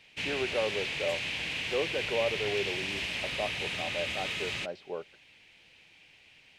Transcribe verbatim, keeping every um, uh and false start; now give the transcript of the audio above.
Irregardless, though, those that go out of their way to leave a thoughtful comment, not just nice work.